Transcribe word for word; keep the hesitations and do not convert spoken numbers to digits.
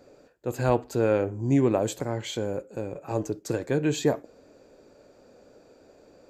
Dat helpt uh, nieuwe luisteraars uh, uh, aan te trekken. Dus ja,